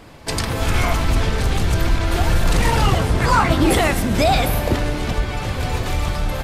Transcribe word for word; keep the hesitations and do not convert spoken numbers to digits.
Nerf this!